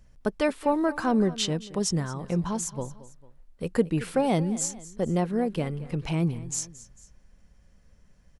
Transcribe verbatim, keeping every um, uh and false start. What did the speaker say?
But their former comradeship was now impossible. They could be friends, but never again companions.